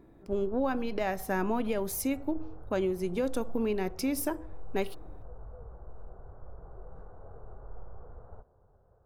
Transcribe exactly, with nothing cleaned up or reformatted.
Pungua mida ya saa moja usiku kwa nyuzi joto kumi na tisa na